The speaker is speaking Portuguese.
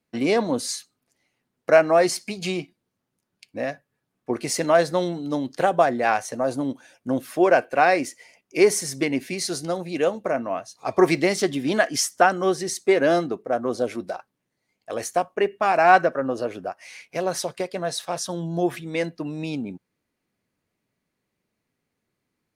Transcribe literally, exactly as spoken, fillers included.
trabalhemos para nós pedir, né? Porque se nós não, não trabalhar, se nós não, não for atrás, esses benefícios não virão para nós. A providência divina está nos esperando para nos ajudar. Ela está preparada para nos ajudar. Ela só quer que nós façamos um movimento mínimo.